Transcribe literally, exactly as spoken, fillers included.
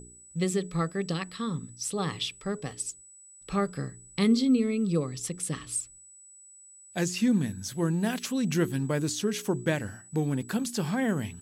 Visit parker.com slash purpose. Parker, engineering your success. As humans, we're naturally driven by the search for better. But when it comes to hiring,